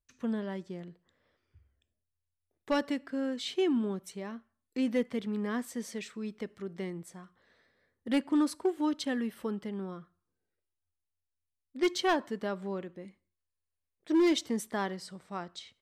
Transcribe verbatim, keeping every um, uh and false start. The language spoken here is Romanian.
până la el. Poate că și emoția îi determinase să-și uite prudența. Recunoscu vocea lui Fontenoy. De ce atâtea vorbe? Tu nu ești în stare să o faci.